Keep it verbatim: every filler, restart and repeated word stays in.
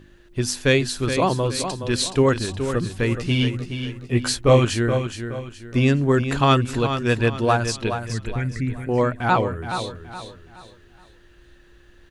His face was almost distorted from fatigue, exposure, the inward conflict that had lasted for twenty-four hours.